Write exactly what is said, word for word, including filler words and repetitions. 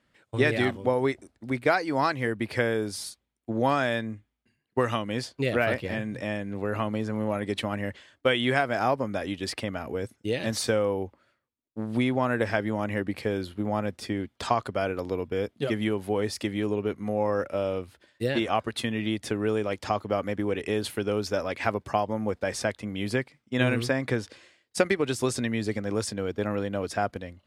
Yeah, dude. Album. Well, we we got you on here because one, we're homies, yeah, right? Yeah. And and we're homies, and we want to get you on here. But you have an album that you just came out with, yeah. And so we wanted to have you on here because we wanted to talk about it a little bit, yep. give you a voice, give you a little bit more of yeah. the opportunity to really like talk about maybe what it is for those that like have a problem with dissecting music. You know mm-hmm. what I'm saying? Because some people just listen to music and they listen to it. They don't really know what's happening.